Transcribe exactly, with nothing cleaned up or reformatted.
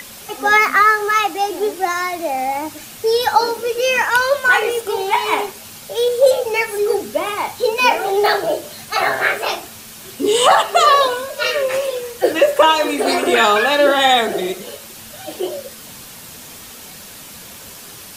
But um, my baby brother, he over there, oh my God. He, he never knew back. He never knew me. I don't want to. This Kylie video, let her have it.